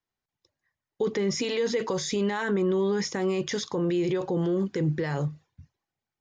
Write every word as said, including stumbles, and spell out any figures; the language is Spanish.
Utensilios de cocina a menudo están hechos con vidrio común templado.